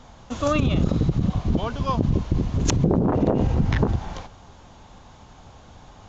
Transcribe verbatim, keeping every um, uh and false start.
तू ही है बोल्ट को